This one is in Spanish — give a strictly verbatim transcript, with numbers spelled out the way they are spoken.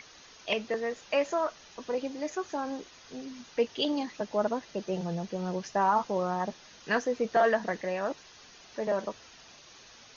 Entonces, eso, por ejemplo, esos son mm, pequeños recuerdos que tengo, ¿no? Que me gustaba jugar, no sé si todos los recreos, pero